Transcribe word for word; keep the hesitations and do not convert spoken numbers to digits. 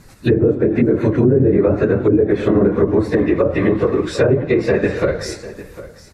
Le prospettive future derivate da quelle che sono le proposte in dibattimento a Bruxelles e i side effects.